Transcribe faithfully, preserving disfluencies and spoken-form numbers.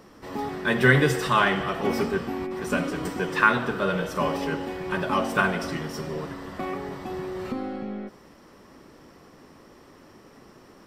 And during this time, I've also been presented with the Talent Development Scholarship and the Outstanding Students Award.